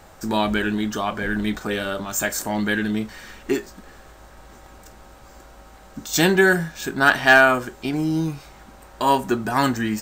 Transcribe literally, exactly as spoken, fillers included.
ball better than me, draw better than me, play uh, my saxophone better than me. It gender should not have any of the boundaries